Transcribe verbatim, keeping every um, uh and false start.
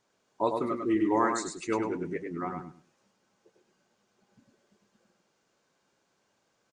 Ultimately, Lawrence is killed in a hit and run.